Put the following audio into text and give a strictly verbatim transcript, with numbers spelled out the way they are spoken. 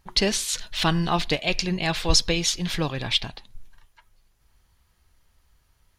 Flugtests fanden auf der Eglin Air Force Base in Florida statt.